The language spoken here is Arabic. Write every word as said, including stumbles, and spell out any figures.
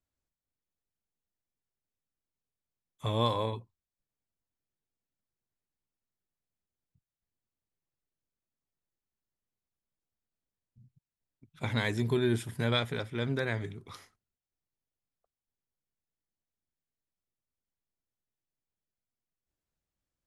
اه اه. فاحنا عايزين كل اللي شفناه بقى في الافلام ده نعمله.